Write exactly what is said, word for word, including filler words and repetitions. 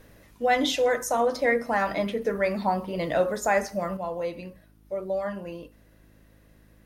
One short, solitary clown entered the ring honking an oversized horn while waving forlornly.